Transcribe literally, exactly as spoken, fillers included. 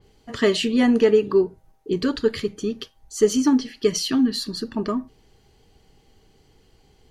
D'après Julian Gallego et d'autres critiques, ces identifications ne sont cependant